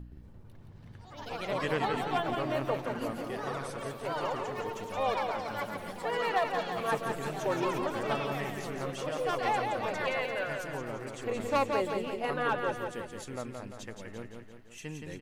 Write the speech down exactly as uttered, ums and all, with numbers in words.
거기를 이런 것들과 함께 하나씩을 펼쳐줄 것이죠. 앞서 기존 레바논의 이슬람 시아파 무장단체 헤즈볼라를 지원하는 이슬람 단체 관련 오십사